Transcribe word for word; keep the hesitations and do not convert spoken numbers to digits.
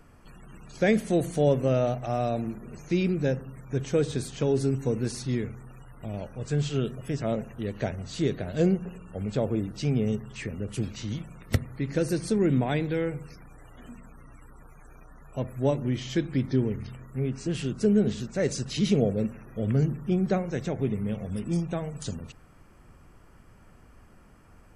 Thankful for the um, theme that the church has chosen for this year. 啊，我真是非常也感谢感恩我们教会今年选的主题。Because it's a reminder of what we should be doing. 因为这是真正的是再次提醒我们，我们应当在教会里面，我们应当怎么做。